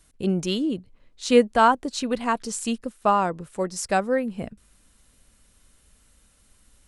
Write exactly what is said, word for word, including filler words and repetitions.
Indeed, she had thought that she would have to seek afar before discovering him.